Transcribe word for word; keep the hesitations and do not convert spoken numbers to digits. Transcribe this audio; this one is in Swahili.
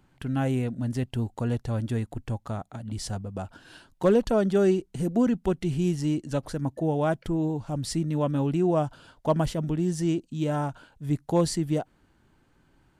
tunaye mwenzetu Koleta Wanjoi kutoka Addis Ababa. Koleta Wanjoi, hebu ripoti hizi za kusema kuwa watu hamsini wameuliwa kwa mashambulizi ya vikosi vya